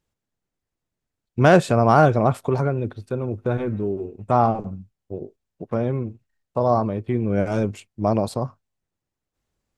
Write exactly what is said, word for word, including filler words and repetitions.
ماشي، انا معاك انا معاك في كل حاجه ان كريستيانو مجتهد وتعب و- وفاهم، طلع ميتين يعني بش- بمعنى اصح.